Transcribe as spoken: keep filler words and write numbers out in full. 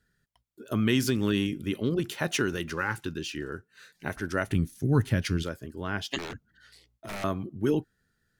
amazingly, the only catcher they drafted this year, after drafting four catchers, I think last year, um, Will